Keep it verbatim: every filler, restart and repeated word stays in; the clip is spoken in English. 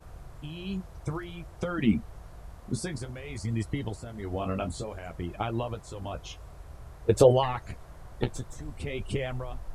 E three thirty. This thing's amazing. These people sent me one, and I'm so happy. I love it so much. It's a lock. It's a two K camera.